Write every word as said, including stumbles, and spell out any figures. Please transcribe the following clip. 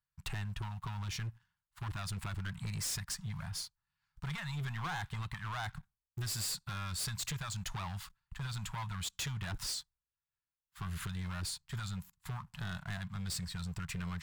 ten total coalition, four thousand five hundred eighty-six U S. But again, even Iraq, you look at Iraq, this is uh, since two thousand twelve. two thousand twelve, there was two deaths for for the U S. two thousand four, uh, I, I'm missing two thousand thirteen, I'm